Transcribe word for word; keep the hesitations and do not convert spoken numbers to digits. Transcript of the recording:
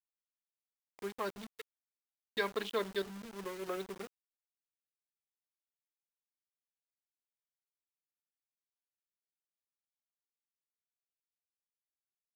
कोई बात नहीं, क्या परेशान किया तुमने उन्होंने उन्होंने तुम्हें?